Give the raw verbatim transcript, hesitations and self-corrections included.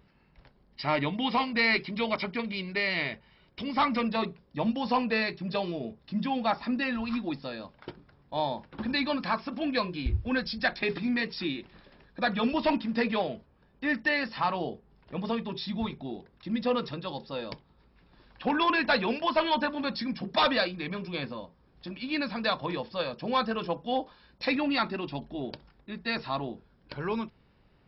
자, 연보성 대 김정우가 첫 경기인데 통상전적 연보성 대 김정우, 김정우가 삼 대 일로 이기고 있어요. 어, 근데 이거는 다 스폰 경기. 오늘 진짜 개 빅매치. 그 다음 연보성 김태경 일 대 사로 연보성이 또 지고 있고 김민철은 전적 없어요. 결론은 일단 연보성이 어떻게 보면 지금 족밥이야. 이 네 명 중에서 지금 이기는 상대가 거의 없어요. 정우한테도 졌고 태경이한테도 졌고 일 대 사로 결론은